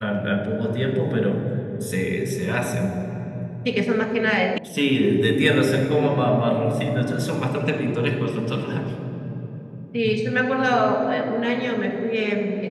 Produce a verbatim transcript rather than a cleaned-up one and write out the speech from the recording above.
al, al poco tiempo, pero se, se hacen. Sí, que son más que nada de ti. Sí, de, de tierra, o sea, como ma- marroncitos, son bastante pintorescos estos lados. Sí, yo me acuerdo, eh, un año me fui en,